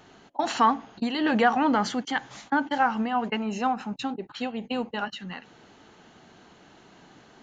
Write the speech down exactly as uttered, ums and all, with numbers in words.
Enfin, il est le garant d'un soutien interarmées organisé en fonction des priorités opérationnelles.